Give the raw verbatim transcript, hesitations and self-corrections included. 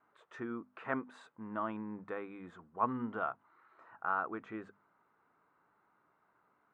to Kemp's Nine Days Wonder, uh, which is